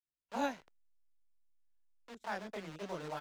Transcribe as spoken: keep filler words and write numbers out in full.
เฮ้ยผู้ชายไม่เป็นอย่างนี้กันหมดเลยวะ